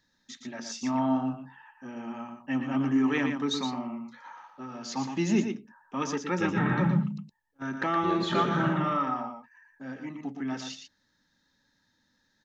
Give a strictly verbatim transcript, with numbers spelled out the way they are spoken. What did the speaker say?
musculation, euh, améliorer un peu son, euh, son physique. Parce que c'est très important. Euh, quand, quand on a euh, une population